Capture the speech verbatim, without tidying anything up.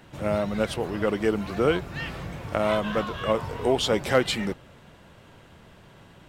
um, and that's what we've got to get them to do. Um, but also coaching the